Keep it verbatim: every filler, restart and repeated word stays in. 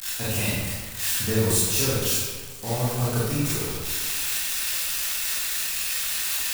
Again, there was a church or a cathedral.